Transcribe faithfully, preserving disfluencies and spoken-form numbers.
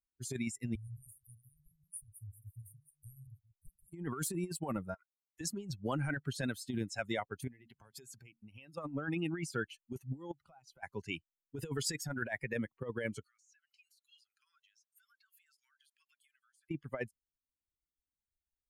universities in the university is one of them. This means one hundred percent of students have the opportunity to participate in hands-on learning and research with world-class faculty. With over six hundred academic programs across seventeen schools and colleges, Philadelphia's largest public university provides